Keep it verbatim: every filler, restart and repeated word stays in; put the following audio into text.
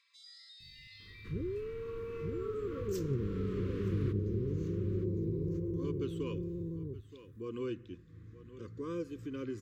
Olá pessoal, boa noite. Está quase finalizando.